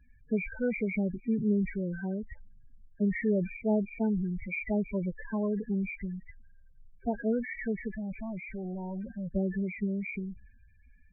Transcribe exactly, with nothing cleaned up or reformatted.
His curses had eaten into her heart, and she had fled from him to stifle the coward instinct that urged her to confess her love and beg his mercy.